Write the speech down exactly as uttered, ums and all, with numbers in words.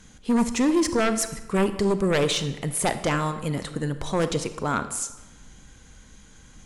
He withdrew his gloves with great deliberation and sat down in it with an apologetic glance.